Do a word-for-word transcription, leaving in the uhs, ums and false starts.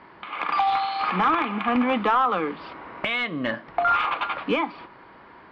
Nine hundred dollars. N. Yes.